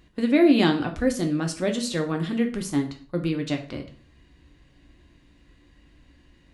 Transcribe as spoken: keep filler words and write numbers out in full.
For the very young, a person must register one hundred percent or be rejected.